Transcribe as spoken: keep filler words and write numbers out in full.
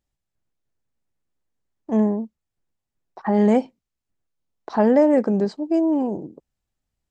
음, 발레? 발레를 근데 속인